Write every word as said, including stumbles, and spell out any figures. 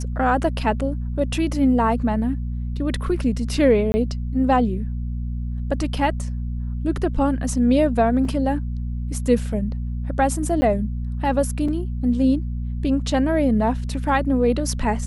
or other cattle were treated in like manner, they would quickly deteriorate in value. But the cat, looked upon as a mere vermin killer, is different, her presence alone, however skinny and lean, being generally enough to frighten away those pests